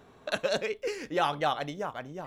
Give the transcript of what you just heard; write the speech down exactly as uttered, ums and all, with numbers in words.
หยอกหยอกอันนี้หยอกอันนี้หยอก